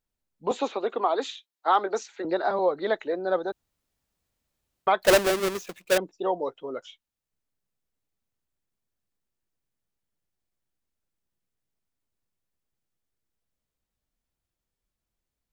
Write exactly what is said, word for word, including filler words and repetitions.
بص يا صديقي معلش هعمل بس فنجان قهوه واجي لك، لان انا بدات معاك الكلام لان لسه في كلام كتير وما قلتهولكش.